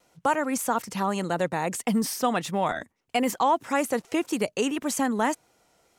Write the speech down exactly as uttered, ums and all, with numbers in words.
buttery soft Italian leather bags, and so much more. And is all priced at fifty to eighty percent less.